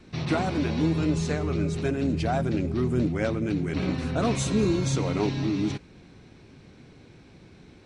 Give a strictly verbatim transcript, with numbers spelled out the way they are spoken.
Driving and moving, sailing and spinning, jiving and grooving, wailing and winning. I don't snooze, so I don't lose.